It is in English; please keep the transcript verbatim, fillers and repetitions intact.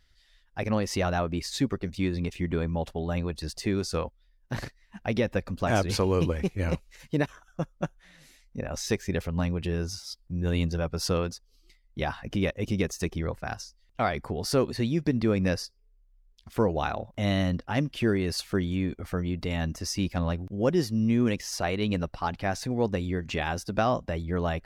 I can only see how that would be super confusing if you're doing multiple languages too. So I get the complexity. Absolutely. Yeah. you know, you know, sixty different languages, millions of episodes. Yeah, it could get, it could get sticky real fast. All right, cool. So, so you've been doing this for a while, and I'm curious for you, from you, Dan, to see kind of like what is new and exciting in the podcasting world that you're jazzed about, that you're like,